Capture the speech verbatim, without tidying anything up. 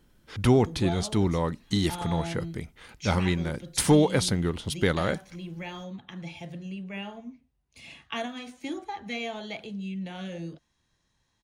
Dåtidens storlag I F K Norrköping, där han vinner två S M-guld som spelare. And I feel that they are letting you know